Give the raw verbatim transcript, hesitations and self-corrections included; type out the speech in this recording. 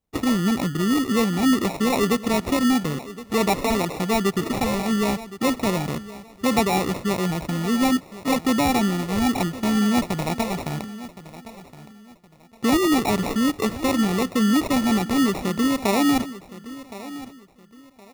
من أبريل يوما لإحياء ذكرى تشيرنوبل ودخل الحوادث الإشعاعية للكوارث، وبدأ إحياؤها سنويا اعتبارا من عام ألفين وسبعة عشر. ومن الأرشيف اخترنا لكم مساهمة للصديق عمر